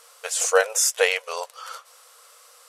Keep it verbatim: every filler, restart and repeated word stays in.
His friend Stable